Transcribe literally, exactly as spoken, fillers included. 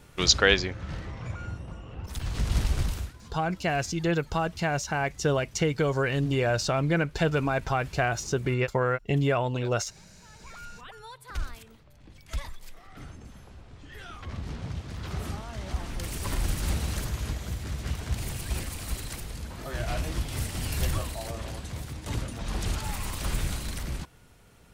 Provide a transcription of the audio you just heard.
It was crazy. Podcast, you did a podcast hack to like take over India, so I'm gonna pivot my podcast to be for India only listen. One more time. Oh yeah, I think